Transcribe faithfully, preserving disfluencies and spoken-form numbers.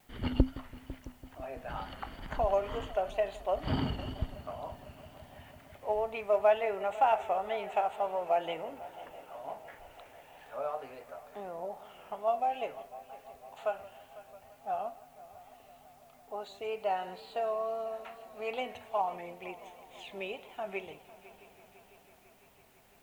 Vad heter han? Carl Gustaf Sällström. Ja. Och de var vallon och farfar. Min farfar var vallon. Ja. Det har jag aldrig vetat. Jo, han var vallon. För, ja. Och sedan så ville inte far min bli smed. Han ville